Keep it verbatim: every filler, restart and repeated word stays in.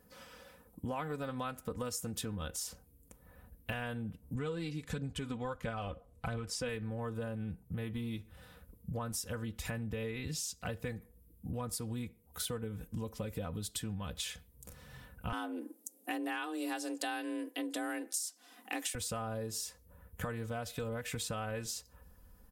longer than a month, but less than two months. And really, he couldn't do the workout, I would say, more than maybe once every ten days. I think once a week sort of looked like that was too much. Um, and now he hasn't done endurance exercise, cardiovascular exercise,